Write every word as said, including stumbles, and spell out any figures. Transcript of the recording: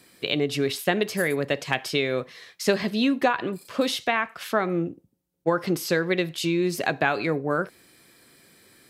in a Jewish cemetery with a tattoo. So have you gotten pushback from more conservative Jews about your work?